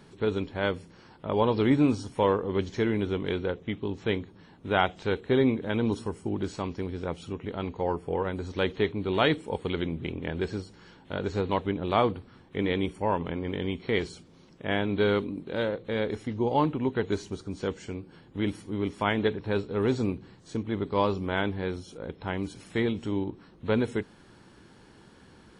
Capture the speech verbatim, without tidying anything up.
present have, uh, one of the reasons for vegetarianism is that people think that uh, killing animals for food is something which is absolutely uncalled for, and this is like taking the life of a living being, and this is uh, this has not been allowed in any form and in any case. And um, uh, uh, if we go on to look at this misconception, we'll, we will find that it has arisen simply because man has at times failed to benefit